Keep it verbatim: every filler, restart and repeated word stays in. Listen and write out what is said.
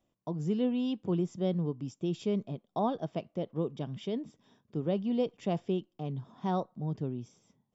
auxiliary policemen will be stationed at all affected road junctions to regulate traffic and help motorists